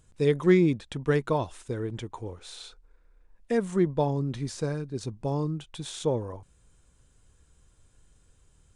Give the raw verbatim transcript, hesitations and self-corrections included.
They agreed to break off their intercourse. Every bond, he said, is a bond to sorrow.